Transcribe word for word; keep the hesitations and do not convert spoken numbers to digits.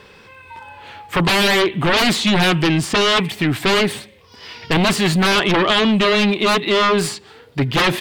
For by grace you have been saved through faith, and this is not your own doing, it is the gift